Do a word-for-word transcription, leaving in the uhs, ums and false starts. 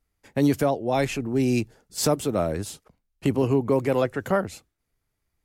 And you felt, why should we subsidize people who go get electric cars?